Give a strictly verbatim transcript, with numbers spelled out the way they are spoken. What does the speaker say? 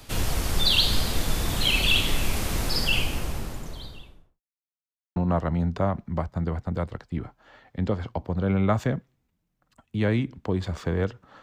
Una herramienta bastante, bastante atractiva. Entonces os pondré el enlace y ahí podéis acceder